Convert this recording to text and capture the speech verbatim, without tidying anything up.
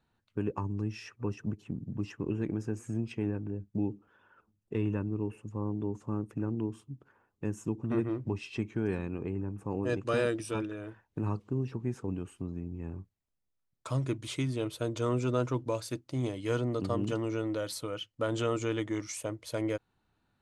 Böyle anlayış, baş, baş, özellikle mesela sizin şeylerde bu eylemler olsun falan da o falan filan da olsun. Yani siz okul Hı direkt hı. başı çekiyor yani o eylem falan. O Evet, ne baya güzel hak, ya. yani hakkınızı çok iyi savunuyorsunuz diyeyim ya. Kanka bir şey diyeceğim. Sen Can Hoca'dan çok bahsettin ya. Yarın da Hı tam hı. Can Hoca'nın dersi var. Ben Can Hoca ile görüşsem sen gel.